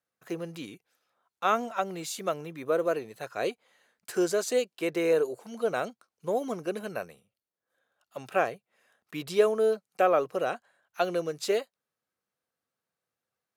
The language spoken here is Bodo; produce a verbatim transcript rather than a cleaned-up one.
सानाखैमोन दि आं आंनि सिमांनि बिबारबारिनि थाखाय थोजासे गेदेर उखुम गोनां न' मोनगोन होन्नानै। ओमफ्राय बिदियावनो दालालफोरा आंनो मोनसे